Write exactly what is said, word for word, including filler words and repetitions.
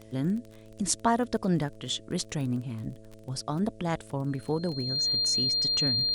in spite of the conductor's restraining hand, was on the platform before the wheels had ceased to turn.